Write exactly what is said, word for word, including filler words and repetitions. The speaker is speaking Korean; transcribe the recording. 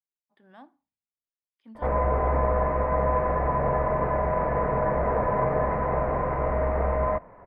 같으면 괜찮을 것 같아요.